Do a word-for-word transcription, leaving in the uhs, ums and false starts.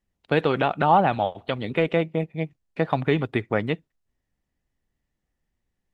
Với tôi đó đó là một trong những cái cái cái cái cái không khí mà tuyệt vời nhất.